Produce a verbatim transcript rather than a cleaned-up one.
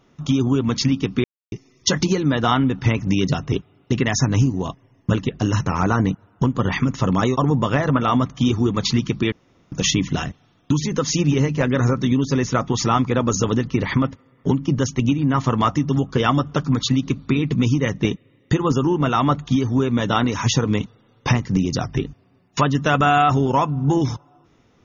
किए हुए मछली के पेट चटियल मैदान में फेंक दिए जाते, लेकिन ऐसा नहीं हुआ, बल्कि अल्लाह ताला ने उन पर रहमत फरमाई और वो बगैर मलामत किए हुए मछली के पेट तशरीफ लाए। दूसरी तफसीर यह है कि अगर हजरत यूनुस अलैहिस्सलाम के रब अज़्ज़ व जल की रहमत उनकी दस्तगिरी ना फरमाती तो वो क़यामत तक मछली के पेट में ही रहते, फिर वो जरूर मलामत किए हुए मैदान हशर में फेंक दिए जाते। फजतबाहु रब्बुहु,